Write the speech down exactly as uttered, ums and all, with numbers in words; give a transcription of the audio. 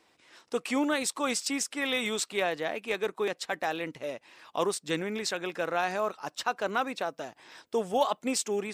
तो क्यों ना इसको इस चीज के लिए यूज किया जाए कि अगर कोई अच्छा टैलेंट है और उस जेन्युइनली स्ट्रगल कर रहा है और अच्छा करना भी चाहता है, तो वो अपनी स्टोरी